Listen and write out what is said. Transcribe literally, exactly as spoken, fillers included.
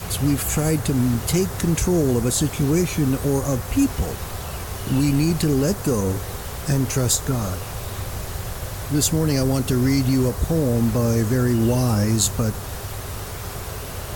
we've tried to take control of a situation or of people, we need to let go and trust God. This morning I want to read you a poem by a very wise but